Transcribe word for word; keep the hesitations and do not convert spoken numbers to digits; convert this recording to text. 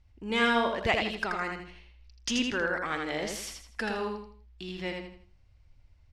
Now that you've gone deeper on this, go even